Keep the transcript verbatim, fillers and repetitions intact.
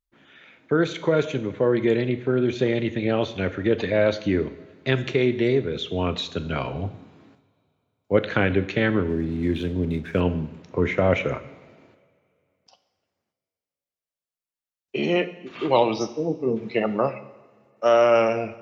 First question before we get any further, say anything else, and I forget to ask you. M K Davis wants to know, what kind of camera were you using when you filmed Oshasha? It, well, it was a film boom camera. Uh,